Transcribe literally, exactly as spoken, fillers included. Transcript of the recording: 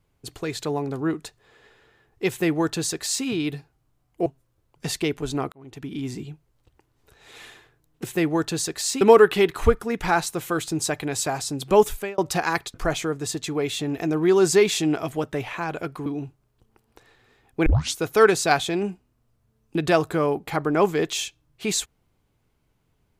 placed along the route. If they were to succeed, well, escape was not going to be easy. If they were to succeed, the motorcade quickly passed the first and second assassins. Both failed to act under the pressure of the situation and the realization of what they had agreed. When it reached the third assassin, Nedeljko Kabrinović, he sw-